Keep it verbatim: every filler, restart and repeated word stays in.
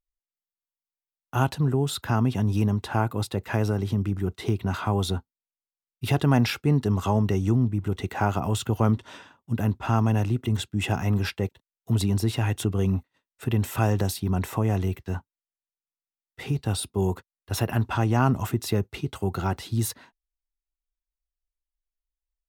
Atemlos kam ich an jenem Tag aus der kaiserlichen Bibliothek nach Hause. Ich hatte meinen Spind im Raum der jungen Bibliothekare ausgeräumt und ein paar meiner Lieblingsbücher eingesteckt, um sie in Sicherheit zu bringen, für den Fall, dass jemand Feuer legte. Petersburg, das seit ein paar Jahren offiziell Petrograd hieß,